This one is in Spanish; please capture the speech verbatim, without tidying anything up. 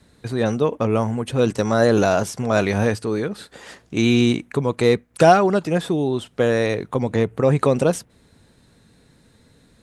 Estudiando, hablamos mucho del tema de las modalidades de estudios y como que cada uno tiene sus pe- como que pros y contras.